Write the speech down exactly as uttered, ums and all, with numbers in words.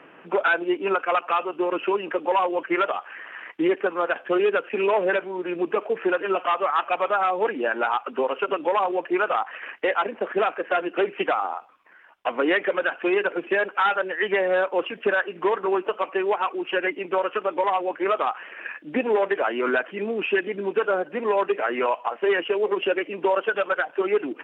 go-aamiyey in la kala qaado doorashooyinka golaha wakiilada iyo tan madaxtooyada si loo helo buu yidhi muddo ku filan in la qaado caqabadaha hor yaala doorashada golaha wakiilada ee arrinta khilaafka saami qaybsiga afhayeenka madaxtooyada xuseen aadan cige oo si jira in goor dhaweyta qabtay waxa uu sheegay in doorashada golaha wakiilada dib loo dhigayo laakiin muu sheegin muddada dib loo dhigayo hase yeeshee wuxuu sheegay in doorashada madaxtooyadu